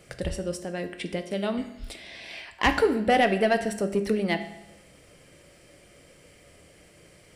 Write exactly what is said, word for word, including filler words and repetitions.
ktoré sa dostávajú k čitateľom. Ako vyberá vydavateľstvo tituly na